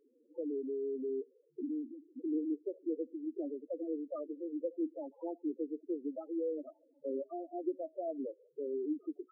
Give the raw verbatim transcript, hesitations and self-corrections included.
les, les, les, les, les, les cercles républicains, je ne sais pas comment vous parlez, vous êtes en France, il y a quelque chose de barrière euh, indépassable, euh,